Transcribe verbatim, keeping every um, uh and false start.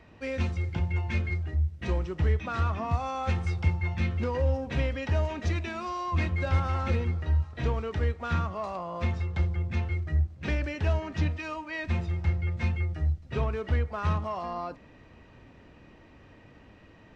Don't you break my heart. No, baby, don't you do it, darling. Don't you break my heart. Baby, don't you do it. Don't you break my heart.